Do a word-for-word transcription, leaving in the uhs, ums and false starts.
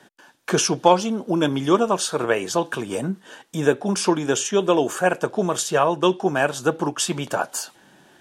que suposin una millora dels serveis al client i de consolidació de l'oferta comercial del comerç de proximitat.